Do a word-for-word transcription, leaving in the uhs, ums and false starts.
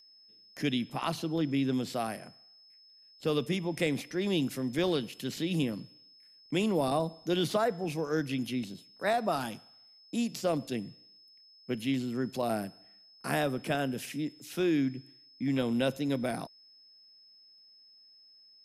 Could he possibly be the Messiah? So the people came streaming from village to see him. Meanwhile, the disciples were urging Jesus, Rabbi, eat something. But Jesus replied, I have a kind of food you know nothing about.